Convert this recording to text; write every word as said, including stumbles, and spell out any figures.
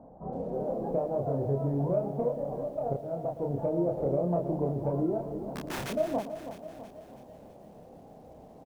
Estamos en ese universo, cerrar las comisarías, cerrar más tu comisaría. No, no, no.